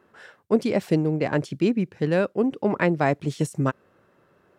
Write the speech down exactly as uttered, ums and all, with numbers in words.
und die Erfindung der Antibabypille und um ein weibliches Mann.